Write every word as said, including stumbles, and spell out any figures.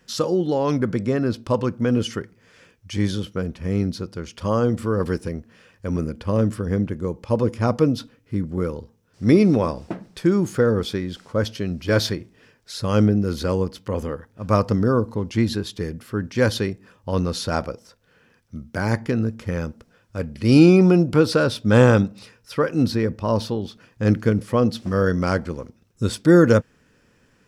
so long to begin his public ministry. Jesus maintains that there's time for everything, and when the time for him to go public happens, he will. Meanwhile, two Pharisees question Jesse, Simon the Zealot's brother, about the miracle Jesus did for Jesse on the Sabbath. Back in the camp, a demon-possessed man threatens the apostles and confronts Mary Magdalene. The spirit